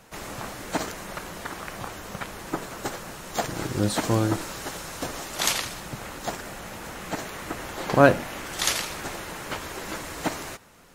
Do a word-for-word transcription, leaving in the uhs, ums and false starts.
This one. What?